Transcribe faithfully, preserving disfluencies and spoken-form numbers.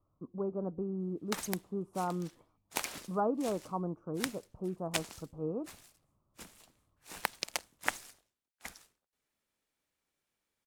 we're going to be listening to some radio commentary that Peter has prepared.